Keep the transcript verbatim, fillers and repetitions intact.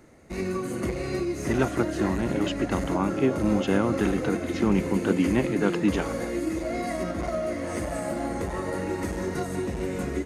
Nella frazione è ospitato anche un museo delle tradizioni contadine ed artigiane.